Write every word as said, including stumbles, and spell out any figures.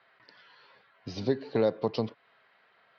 Zwykle początkujący